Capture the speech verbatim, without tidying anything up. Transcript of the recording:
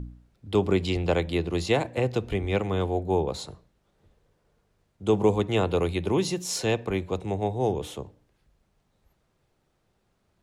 Добрый день, дорогие друзья, это пример моего голоса. Доброго дня, дорогі друзі, це приклад мого голосу.